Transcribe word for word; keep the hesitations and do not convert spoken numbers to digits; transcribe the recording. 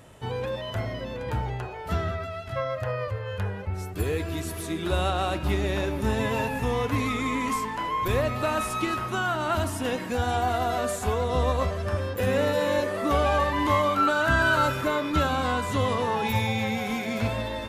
Στέκεις ψηλά και δεν θωρείς, πέτας και θα σε χάσω. Έχω μονάχα μια ζωή